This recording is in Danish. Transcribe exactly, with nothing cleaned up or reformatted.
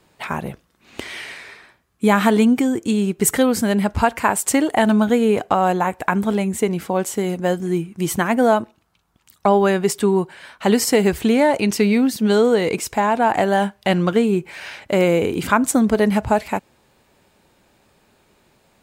har det. Jeg har linket i beskrivelsen af den her podcast til Anne-Marie og lagt andre links ind i forhold til, hvad vi, vi snakkede om. Og øh, hvis du har lyst til at høre flere interviews med øh, eksperter eller Anne-Marie øh, i fremtiden på den her podcast,